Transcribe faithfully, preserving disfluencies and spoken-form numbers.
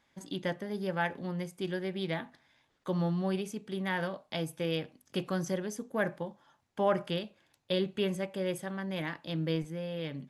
y trata de llevar un estilo de vida como muy disciplinado, este, que conserve su cuerpo, porque él piensa que de esa manera, en vez de